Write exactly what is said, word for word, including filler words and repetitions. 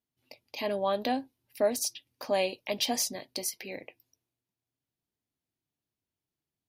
Tonawanda, First, Clay, and Chestnut disappeared.